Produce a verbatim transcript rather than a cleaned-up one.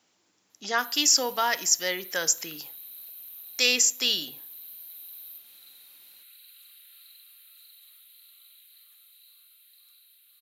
Yaki Soba is very thirsty. Tasty.